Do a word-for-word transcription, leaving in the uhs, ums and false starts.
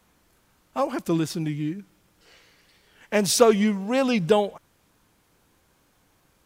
I don't have to listen to you. And so you really don't